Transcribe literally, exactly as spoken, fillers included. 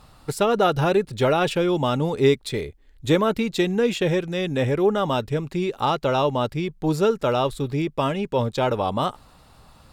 વરસાદ આધારિત જળાશયોમાંનું એક છે, જેમાંથી ચેન્નઈ શહેરને નહેરોના માધ્યમથી આ તળાવમાંથી પુઝલ તળાવ સુધી પાણી પહોંચાડવામાં